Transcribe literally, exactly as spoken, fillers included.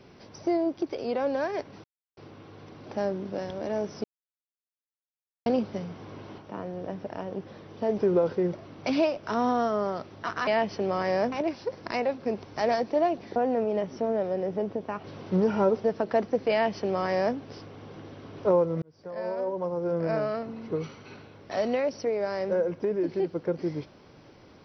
So you don't know it? طب what else? Anything. تعال نسأل. أنت بالأخير. Hey, آه عشان معايا. عارف عارف كنت أنا قلت لك كل نوميناسيون لما نزلت تحت. مين عارف؟ فكرت فيها عشان معايا. أول نوميناسيون أول ما تعطيني. شو؟ Nursery rhyme. قلت لي قلت لي فكرتي بش.